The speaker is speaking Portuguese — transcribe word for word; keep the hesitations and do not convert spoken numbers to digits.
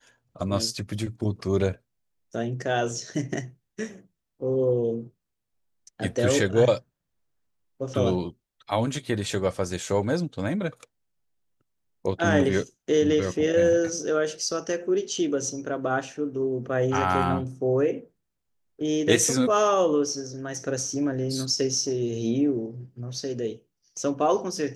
o nosso Sim, tipo de cultura. tá em casa. O, E tu até o. chegou, Ah, a- vou falar. tu, aonde que ele chegou a fazer show mesmo, tu lembra? Ou tu Ah, não ele, viu, não ele veio acompanhar? fez, eu acho que só até Curitiba, assim, para baixo do país é que ele não Ah, foi. E daí esses, São Paulo, esses mais para cima ali, não sei se Rio, não sei daí. São Paulo, com certeza.